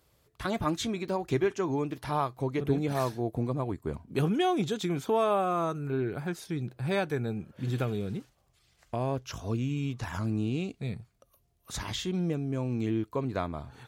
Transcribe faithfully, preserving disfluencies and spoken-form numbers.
당의 방침이기도 하고 개별적 의원들이 다 거기에 동의하고 공감하고 있고요. 몇 명이죠? 지금 소환을 할 수 해야 되는 민주당 의원이? 어, 저희 당이 네. 사십 몇 명일 겁니다 아마.